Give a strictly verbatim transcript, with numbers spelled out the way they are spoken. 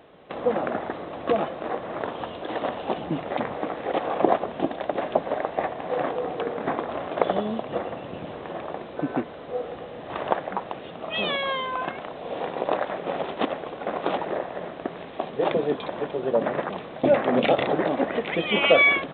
Toma, toma. Déposez, déposez la main. Qu'est-ce qui se passe?